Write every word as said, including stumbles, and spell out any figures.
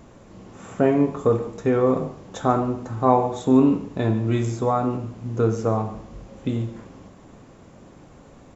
Frank Cloutier Cham Tao Soon and Ridzwan Dzafir